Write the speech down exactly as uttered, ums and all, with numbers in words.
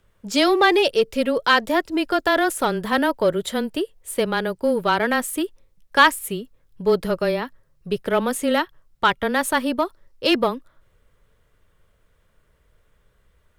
ଯେଉଁମାନେ ଏଥିରୁ ଆଧ୍ୟାତ୍ମିକତାର ସନ୍ଧାନ କରୁଛନ୍ତି, ସେମାନଙ୍କୁ ବାରଣାସୀ, କାଶୀ, ବୋଧଗୟା, ବିକ୍ରମଶିଳା, ପାଟନା ସାହିବ ଏବଂ